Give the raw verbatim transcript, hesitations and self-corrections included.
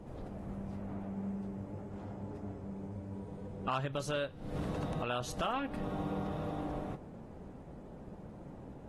A chyba, że... Ale aż tak?